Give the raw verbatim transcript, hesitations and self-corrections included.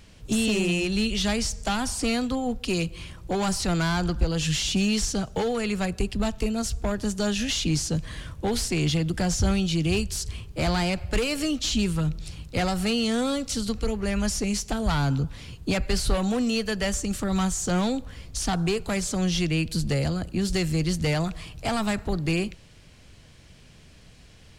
E Sim. ele já está sendo o quê? Ou acionado pela justiça, ou ele vai ter que bater nas portas da justiça. Ou seja, a educação em direitos, ela é preventiva. Ela vem antes do problema ser instalado. E a pessoa munida dessa informação, saber quais são os direitos dela e os deveres dela, ela vai poder